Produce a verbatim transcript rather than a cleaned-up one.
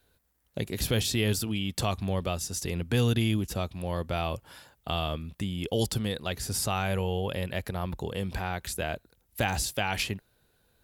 like especially as we talk more about sustainability, we talk more about um, the ultimate like societal and economical impacts that fast fashion